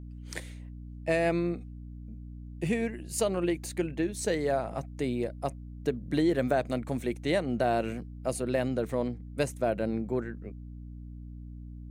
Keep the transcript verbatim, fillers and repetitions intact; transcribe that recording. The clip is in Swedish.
Um, hur sannolikt skulle du säga att det, att det blir en väpnad konflikt igen där alltså länder från västvärlden går